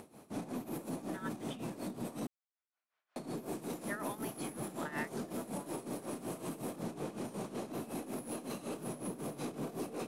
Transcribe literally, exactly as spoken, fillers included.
not the Jews. There are only two flags in the world.